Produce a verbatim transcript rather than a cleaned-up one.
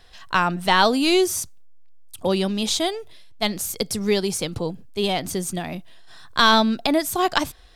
um, values or your mission, then it's, it's really simple. The answer is no. Um, and it's like, I th-